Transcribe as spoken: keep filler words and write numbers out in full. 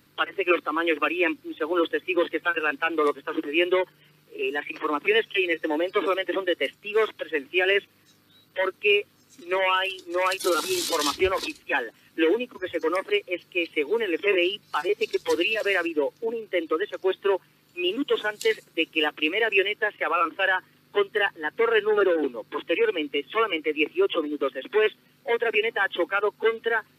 Parece que los tamaños varían según los testigos que están relatando lo que está sucediendo. Eh, las informaciones que hay en este momento solamente son de testigos presenciales porque no hay, no hay todavía información oficial. Lo único que se conoce es que, según el F B I, parece que podría haber habido un intento de secuestro minutos antes de que la primera avioneta se abalanzara contra la torre número uno. Posteriormente, solamente dieciocho minutos después, otra avioneta ha chocado contra